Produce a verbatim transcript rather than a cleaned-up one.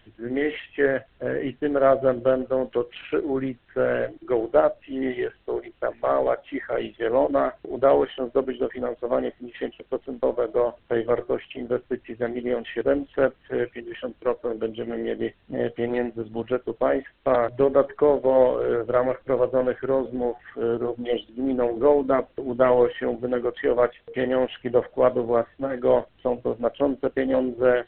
w mieście i tym razem będą to trzy ulice Gołdapi. Jest to ulica Mała, Cicha i Zielona. Udało się zdobyć dofinansowanie pięćdziesiąt procent do tej wartości inwestycji za milion siedemset. pięćdziesiąt procent będziemy mieli pieniędzy z budżetu państwa. Dodatkowo w ramach prowadzonych rozmów również z gminą Gołdap udało się wynegocjować pieniążki do wkładu własnego. Są to znaczące pieniądze.